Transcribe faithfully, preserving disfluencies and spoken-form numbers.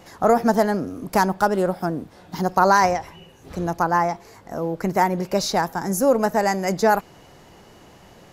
اروح مثلا كانوا قبل يروحون احنا طلايع، كنا طلايع وكنت اني بالكشافه نزور مثلا الجرح